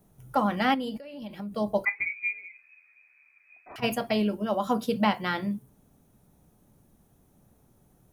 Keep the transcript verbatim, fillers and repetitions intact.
ก่อนหน้านี้ก็ยังเห็นทำตัวปก ใครจะไปรู้หรอกว่าเขาคิดแบบนั้น